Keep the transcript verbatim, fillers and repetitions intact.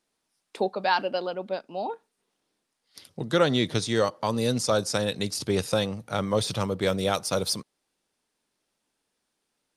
talk about it a little bit more. Well, good on you, because you're on the inside saying it needs to be a thing. Um, most of the time I'd be on the outside of some